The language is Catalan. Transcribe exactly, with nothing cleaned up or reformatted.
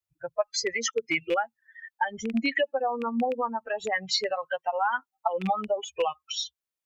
que pot ser discutible, ens indica però una molt bona presència del català al món dels blogs.